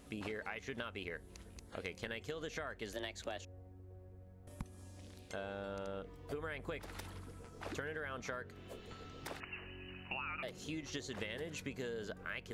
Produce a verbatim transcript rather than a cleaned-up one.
be here. I should not be here. Okay, can I kill the shark is the next question. Uh, Boomerang, quick. Turn it around, shark. A huge disadvantage because I can